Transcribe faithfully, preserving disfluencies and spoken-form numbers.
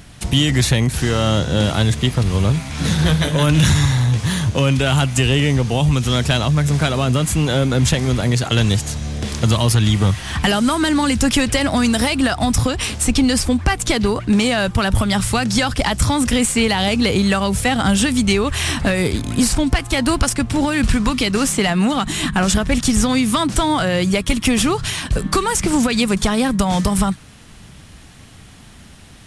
Spiel geschenkt für äh, eine Spielkonsole. und und äh, hat die Regeln gebrochen mit so einer kleinen Aufmerksamkeit. Aber ansonsten ähm, schenken wir uns eigentlich alle nichts. Also außer Liebe. Alors normalement les Tokyo Hotel ont une règle entre eux, c'est qu'ils ne se font pas de cadeaux, mais euh, pour la première fois, Georg a transgressé la règle et il leur a offert un jeu vidéo. Euh, ils se font pas de cadeaux parce que pour eux le plus beau cadeau c'est l'amour. Alors je rappelle qu'ils ont eu vingt ans euh, il y a quelques jours. Euh, comment est-ce que vous voyez votre carrière dans, dans vingt ans ?